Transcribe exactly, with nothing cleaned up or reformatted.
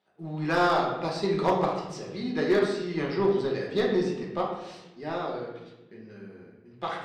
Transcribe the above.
où il a passé une grande partie de sa vie. D'ailleurs, si un jour vous allez à Vienne, n'hésitez pas, il y a une, une partie